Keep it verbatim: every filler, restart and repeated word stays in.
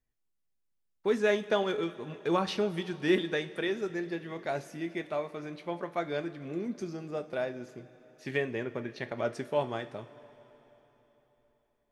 Pois é, então, eu, eu, eu achei um vídeo dele, da empresa dele de advocacia, que ele tava fazendo tipo uma propaganda de muitos anos atrás, assim, se vendendo quando ele tinha acabado de se formar e tal.